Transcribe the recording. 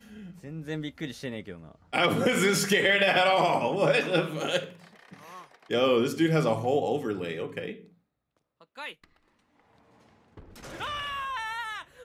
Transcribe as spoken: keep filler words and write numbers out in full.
全然びっくりしてねえけどな。I wasn't scared at all. What the fuck? Yo, this dude has a whole overlay. Okay.